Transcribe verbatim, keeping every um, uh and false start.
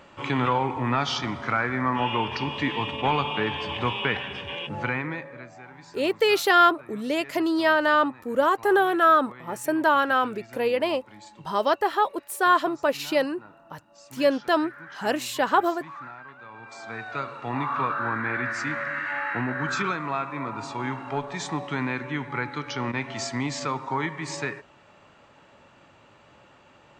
Rock'n'roll u našim krajevima mogao čuti od pola pet do pet. Vreme rezervisato. एतेषाम् उल्लेखनीयानां पुरातनानाम् आसन्दानां विक्रयणे भवतः उत्साहं पश्यन् अत्यन्तं हर्षः भवति। Sveta ponikla u Americi omogućila je mladima da svoju potisnutu energiju pretoče u neki smisao koji bi se